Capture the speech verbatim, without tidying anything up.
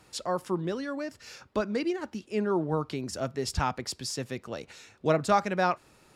are familiar with, but maybe not the inner workings of this topic specifically. What I'm talking about